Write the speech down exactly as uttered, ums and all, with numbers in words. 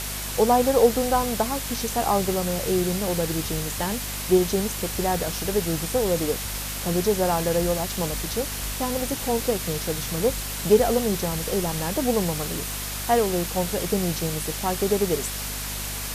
Olayları olduğundan daha kişisel algılamaya eğilimli olabileceğimizden vereceğimiz tepkiler de aşırı ve duygusal olabilir. Kalıcı zararlara yol açmamak için kendimizi kontrol etmeye çalışmalı, geri alamayacağımız eylemlerde bulunmamalıyız. Her olayı kontrol edemeyeceğimizi fark edebiliriz.